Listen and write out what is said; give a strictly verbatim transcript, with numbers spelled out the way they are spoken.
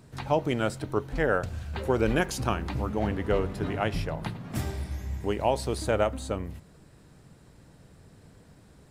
helping us to prepare for the next time we're going to go to the ice shelf. We also set up some